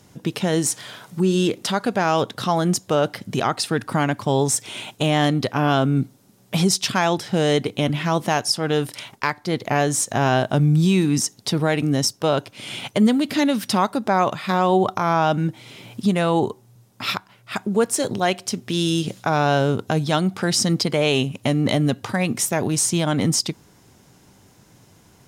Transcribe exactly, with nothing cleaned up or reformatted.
because we talk about Colin's book, The Oxford Chronicles, and um, his childhood and how that sort of acted as uh, a muse to writing this book. And then we kind of talk about how, um, you know, how, what's it like to be uh, a young person today and, and the pranks that we see on Instagram.